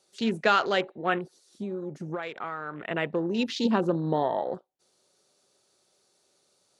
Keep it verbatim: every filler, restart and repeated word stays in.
She's got, like, one huge right arm, and I believe she has a mall.